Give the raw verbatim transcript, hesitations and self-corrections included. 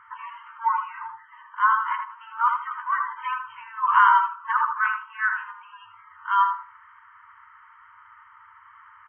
for you. Um, and the most important thing to um, note right here is the um,